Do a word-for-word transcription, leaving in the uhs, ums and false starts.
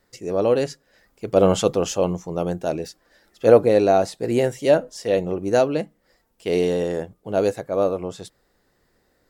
y de valores que para nosotros son fundamentales. Espero que la experiencia sea inolvidable, que una vez acabados los